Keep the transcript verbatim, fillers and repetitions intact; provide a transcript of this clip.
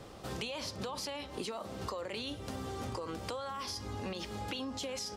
diez, doce y yo corrí con todas mis pinches